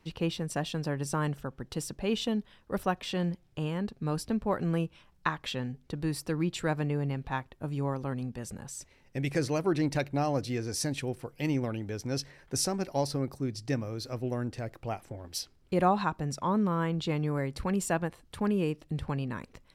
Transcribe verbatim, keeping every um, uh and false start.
Education sessions are designed for participation, reflection, and, most importantly, action to boost the reach, revenue, and impact of your learning business. And because leveraging technology is essential for any learning business, the summit also includes demos of LearnTech platforms. It all happens online January twenty-seventh, twenty-eighth, and twenty-ninth.